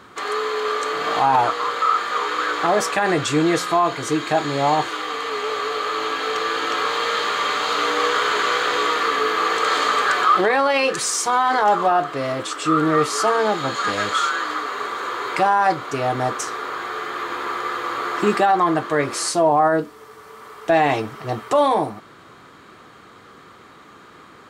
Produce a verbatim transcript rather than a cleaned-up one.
Wow. That was kind of Junior's fault because he cut me off. Really? Son of a bitch, Junior. Son of a bitch. God damn it. He got on the brakes so hard. Bang. And then boom.